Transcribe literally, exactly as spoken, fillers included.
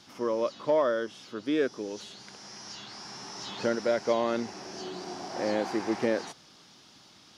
for cars, for vehicles. Turn it back on and see if we can't